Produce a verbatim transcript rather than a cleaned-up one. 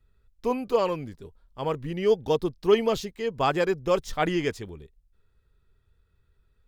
অত্যন্ত আনন্দিত আমার বিনিয়োগ গত ত্রৈমাসিকে বাজারের দর ছাড়িয়ে গেছে বলে।